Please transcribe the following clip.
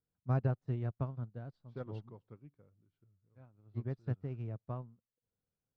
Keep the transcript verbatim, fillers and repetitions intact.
Maar dat uh, Japan van Duitsland... Zelfs won, Costa Rica. Dus, uh, ja, dat was die wedstrijd uh, tegen Japan